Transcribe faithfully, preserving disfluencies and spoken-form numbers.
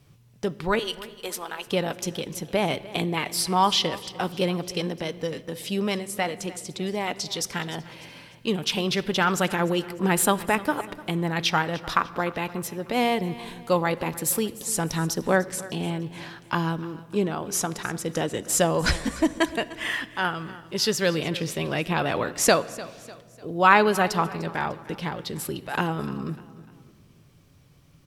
The break is when I get up to get into bed, and that small shift of getting up to get into bed, the, the few minutes that it takes to do that, to just kind of, you know, change your pajamas, like I wake myself back up, and then I try to pop right back into the bed and go right back to sleep. Sometimes it works, and, um, you know, sometimes it doesn't. So um, it's just really interesting, like, how that works. So why was I talking about the couch and sleep? Um,